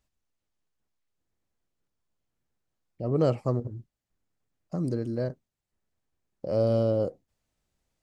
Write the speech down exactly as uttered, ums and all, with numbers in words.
ربنا يرحمه. الحمد لله. آه